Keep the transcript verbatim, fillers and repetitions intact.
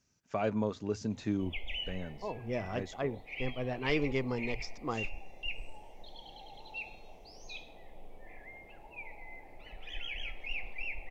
five most listened to bands. Oh yeah, I, I stand by that, and I even gave my next my.